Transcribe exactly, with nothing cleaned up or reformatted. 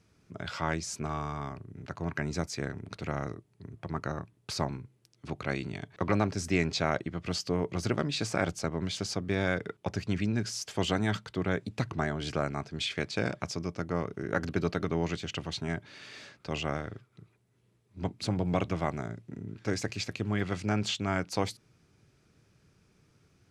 hajs na taką organizację, która pomaga psom w Ukrainie. Oglądam te zdjęcia i po prostu rozrywa mi się serce, bo myślę sobie o tych niewinnych stworzeniach, które i tak mają źle na tym świecie, a co do tego, jak gdyby do tego dołożyć jeszcze właśnie to, że są bombardowane. To jest jakieś takie moje wewnętrzne coś,